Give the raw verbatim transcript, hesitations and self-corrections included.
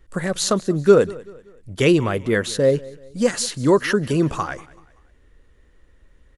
Perhaps something good. Game, I dare say. Yes, Yorkshire game pie.